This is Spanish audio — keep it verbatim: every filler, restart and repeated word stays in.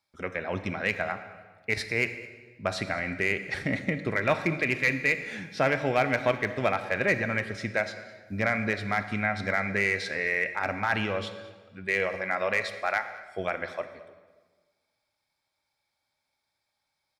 creo que en la última década, es que básicamente tu reloj inteligente sabe jugar mejor que tú al ajedrez. Ya no necesitas grandes máquinas, grandes eh, armarios de ordenadores para jugar mejor que tú.